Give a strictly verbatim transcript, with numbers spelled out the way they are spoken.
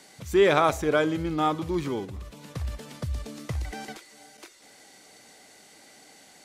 Se errar, será eliminado do jogo.